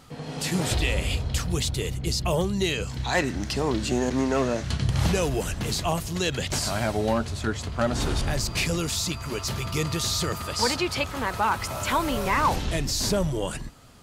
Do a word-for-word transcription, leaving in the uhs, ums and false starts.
Tuesday, Twisted is all new. I didn't kill Regina, you know that. No one is off limits. I have a warrant to search the premises. As killer secrets begin to surface. What did you take from that box? Tell me now. And someone